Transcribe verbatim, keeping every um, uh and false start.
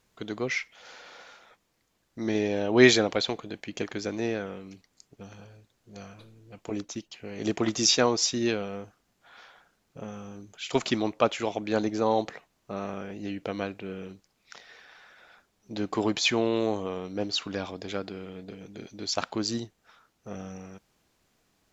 que de gauche. Mais euh, oui, j'ai l'impression que depuis quelques années, euh, la, la- la politique euh, et les politiciens aussi, euh, euh, je trouve qu'ils montrent pas toujours bien l'exemple. Euh, il y a eu pas mal de, de corruption, euh, même sous l'ère déjà de, de- de- de Sarkozy. Euh,